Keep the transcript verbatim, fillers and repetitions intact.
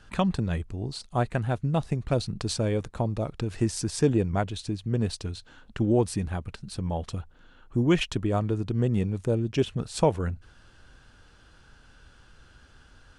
Come to Naples, I can have nothing pleasant to say of the conduct of His Sicilian Majesty's ministers towards the inhabitants of Malta, who wish to be under the dominion of their legitimate sovereign.